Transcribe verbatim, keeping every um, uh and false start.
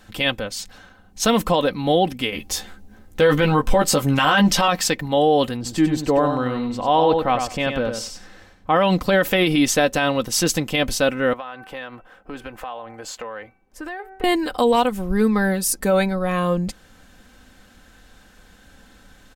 campus. Some have called it Moldgate. There have been reports of non-toxic mold in students' dorm rooms all across campus. Our own Claire Fahey sat down with assistant campus editor Yvonne Kim, who's been following this story. So there have been a lot of rumors going around.